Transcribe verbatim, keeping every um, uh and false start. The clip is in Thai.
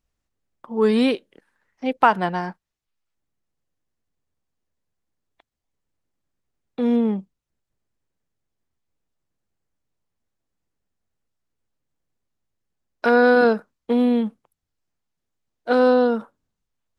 หุยให้ปั่นอะนะอืมเอออืมเออ